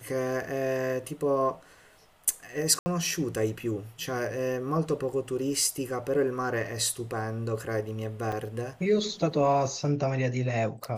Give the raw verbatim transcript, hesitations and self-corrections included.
che è tipo è sconosciuta ai più, cioè è molto poco turistica, però il mare è stupendo, credimi, è verde. Io sono stato a Santa Maria di Leuca.